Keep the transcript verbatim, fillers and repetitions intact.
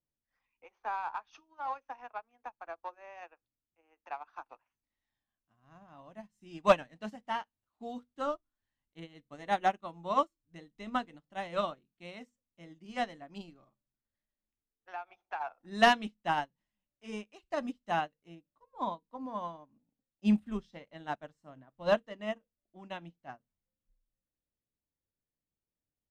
esa ayuda o esas herramientas para poder eh, trabajarlas. Ah, ahora sí. Bueno, entonces está justo el eh, poder hablar con vos del tema que nos trae hoy, que es el Día del Amigo. La amistad. La amistad. Eh, esta amistad, eh, ¿cómo, ¿cómo influye en la persona poder tener una amistad?